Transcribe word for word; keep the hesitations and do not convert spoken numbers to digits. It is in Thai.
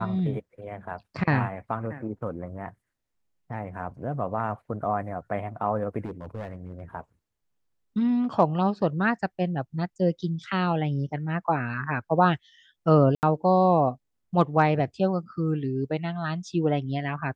ฟังเพลงอย่างเงี้ยครับค่ะใช่ฟังดนตรีสดอะไรเงี้ยใช่ครับแล้วแบบว่าคุณออยเนี่ยไปแฮงเอาท์หรือว่าไปดื่มกับเพื่อนอย่างนี้ไหมครับอืมของเราส่วนมากจะเป็นแบบนัดเจอกินข้าวอะไรอย่างนี้กันมากกว่าค่ะเพราะว่าเออเราก็หมดวัยแบบเที่ยวกลางคืนหรือไปนั่งร้านชิลอะไรอย่างเงี้ยแล้วค่ะ